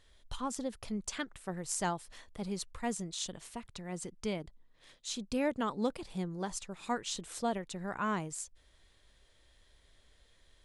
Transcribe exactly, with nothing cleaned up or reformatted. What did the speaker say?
positive contempt for herself that his presence should affect her as it did. She dared not look at him lest her heart should flutter to her eyes.